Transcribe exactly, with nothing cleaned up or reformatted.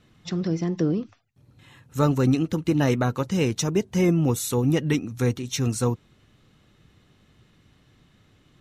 trong thời gian tới. Vâng, với những thông tin này, bà có thể cho biết thêm một số nhận định về thị trường dầu